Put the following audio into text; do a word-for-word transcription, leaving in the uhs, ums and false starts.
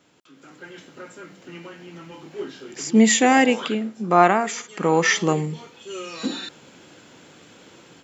смешарики бараш в прошлом